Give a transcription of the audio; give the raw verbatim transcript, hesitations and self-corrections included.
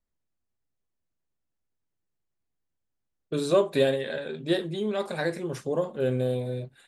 بالظبط يعني. آه، دي دي من اكتر الحاجات المشهوره، لان